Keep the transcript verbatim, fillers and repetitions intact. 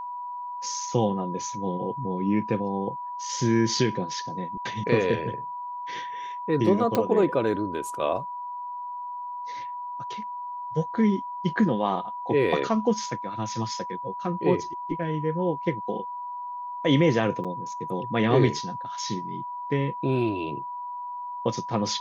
そうなんです。もう、もう言うても数週間しかね、ないので ええ。え、っていうとどんなところ行ころで、かれるんですか？まあ、け僕い行くのは、こう、まあ、ええ、観光地さっき話しましたけど、観光地ええ、以外でも結構こう、まあ、イメージあると思うんですけど、まあ、山道ええ、なんか走りに行って、うん。まあ、ちょっと楽し